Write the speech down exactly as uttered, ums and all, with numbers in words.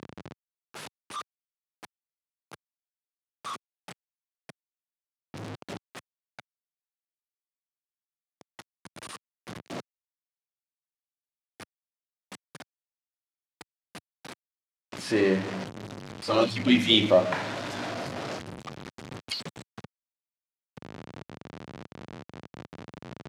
Sì, sono tipo i FIFA.